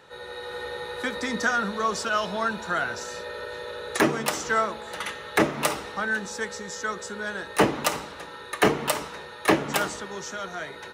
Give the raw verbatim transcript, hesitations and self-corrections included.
fifteen ton Rosell horn press, two inch stroke, one hundred sixty strokes a minute, adjustable shut height.